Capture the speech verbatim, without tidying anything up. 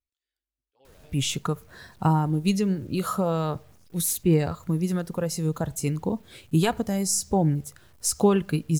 подписчиков, мы видим их успех, мы видим эту красивую картинку, и я пытаюсь вспомнить, сколько из